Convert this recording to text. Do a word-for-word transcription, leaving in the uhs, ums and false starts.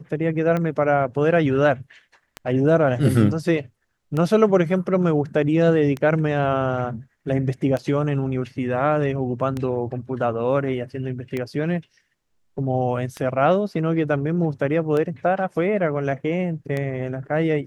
gustaría quedarme para poder ayudar, ayudar a la gente. Ujú. Entonces, no solo, por ejemplo, me gustaría dedicarme a la investigación en universidades, ocupando computadores y haciendo investigaciones como encerrado, sino que también me gustaría poder estar afuera con la gente, en la calle,